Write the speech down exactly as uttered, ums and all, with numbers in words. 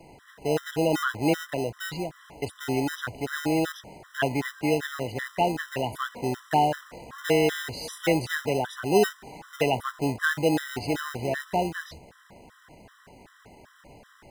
es una magnífica noticia. Estuvimos aquí reunidos advirtiendo a los alcaldes de la Facultad de Ciencias de la Salud, de la Facultad de Medicina de los alcaldes,